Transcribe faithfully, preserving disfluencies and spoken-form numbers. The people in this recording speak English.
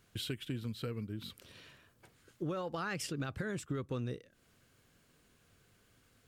sixties and seventies? Well, I actually, my parents grew up on the